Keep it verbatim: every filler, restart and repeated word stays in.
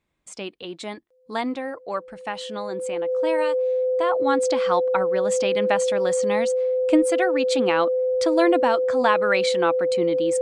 estate agent, lender, or professional in Santa Clara that wants to help our real estate investor listeners, consider reaching out to learn about collaboration opportunities